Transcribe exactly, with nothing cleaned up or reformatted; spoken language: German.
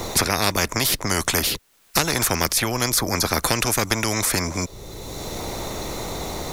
unsere Arbeit nicht möglich. Alle Informationen zu unserer Kontoverbindung finden